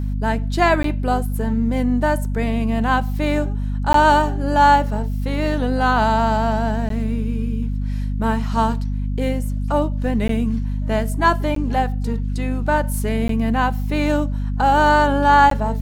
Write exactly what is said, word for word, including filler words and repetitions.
like cherry blossom in the spring, and I feel alive, I feel alive. My heart is opening, there's nothing left to do but sing, and I feel alive, I